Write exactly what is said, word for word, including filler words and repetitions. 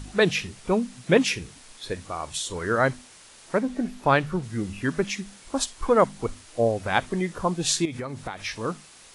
Mention it. Don't mention it, said Bob Sawyer. I'm rather confined for room here, but you must put up with all that when you come to see a young bachelor.